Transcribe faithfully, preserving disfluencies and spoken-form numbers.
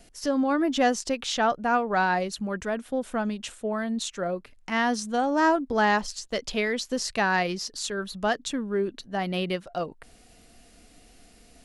Still more majestic shalt thou rise, more dreadful from each foreign stroke, as the loud blast that tears the skies serves but to root thy native oak.